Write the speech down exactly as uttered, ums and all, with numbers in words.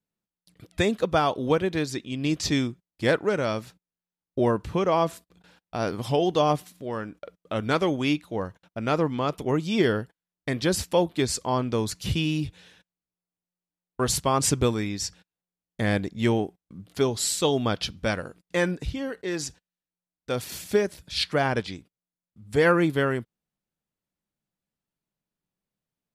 think about what it is that you need to get rid of or put off, uh, hold off for an, another week or another month or year, and just focus on those key responsibilities, and you'll feel so much better. And here is the fifth strategy. Very, very important.